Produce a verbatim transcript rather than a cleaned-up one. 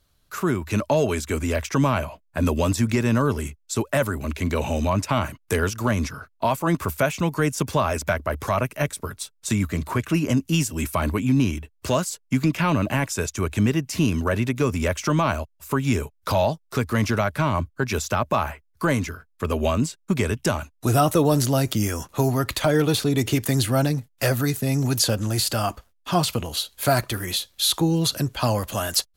Crew can always go the extra mile, and the ones who get in early so everyone can go home on time. There's Grainger, offering professional-grade supplies backed by product experts so you can quickly and easily find what you need. Plus, you can count on access to a committed team ready to go the extra mile for you. Call, click Grainger dot com, or just stop by. Grainger, for the ones who get it done. Without the ones like you, who work tirelessly to keep things running, everything would suddenly stop. Hospitals, factories, schools, and power plants,